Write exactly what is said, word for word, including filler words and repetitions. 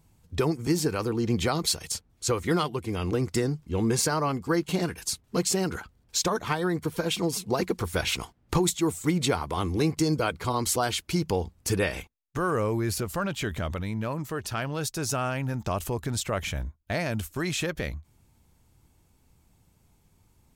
don't visit other leading job sites. So if you're not looking on LinkedIn, you'll miss out on great candidates like Sandra. Start hiring professionals like a professional. Post your free job on linkedin dot com slash people today. Burrow is a furniture company known for timeless design and thoughtful construction and free shipping.